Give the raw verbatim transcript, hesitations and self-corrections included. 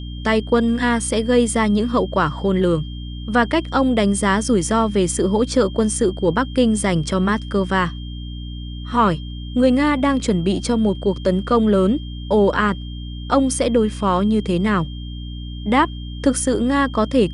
tay quân Nga sẽ gây ra những hậu quả khôn lường. Và cách ông đánh giá rủi ro về sự hỗ trợ quân sự của Bắc Kinh dành cho Moscow. Hỏi, người Nga đang chuẩn bị cho một cuộc tấn công lớn, ồ ạt, ông sẽ đối phó như thế nào? Đáp, thực sự Nga có thể